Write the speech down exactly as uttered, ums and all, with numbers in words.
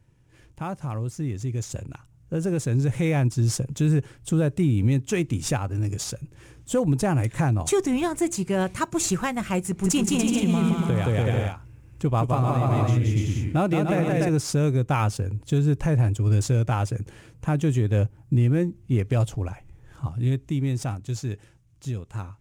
他塔罗斯也是一个神啊，而这个神是黑暗之神，就是住在地里面最底下的那个神。所以我们这样来看哦，就等于让这几个他不喜欢的孩子不见进去吗？对啊，对啊，对啊，就把他放到那边去。然后连带带这个十二个大神，就是泰坦族的十二大神，他就觉得你们也不要出来，好，因为地面上就是只有他。